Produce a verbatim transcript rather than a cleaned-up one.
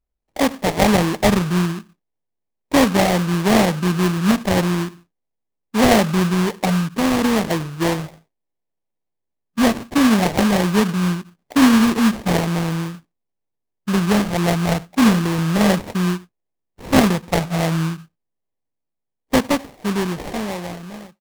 أف على الأرض كذا لوابل المطر وابل أمطار غزة يختم على يد كل إنسان ليعلم كل الناس خلقهم فتكحل الحيوانات